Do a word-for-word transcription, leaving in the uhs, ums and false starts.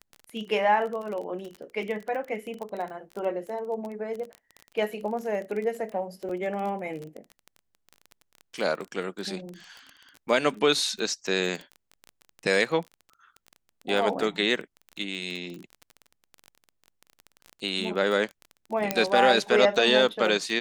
si queda algo de lo bonito, que yo espero que sí, porque la naturaleza es algo muy bello, que así como se destruye, se construye nuevamente. Claro, claro que sí. Mm. Bueno, pues, este, te dejo. Yo ya Oh, me tengo que bueno. ir y, y Mu- bye bye. Bueno, Te espero, bye, espero te cuídate haya mucho. parecido